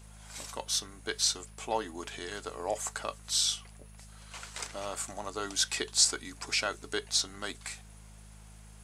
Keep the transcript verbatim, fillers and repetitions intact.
I've got some bits of plywood here that are offcuts uh, from one of those kits that you push out the bits and make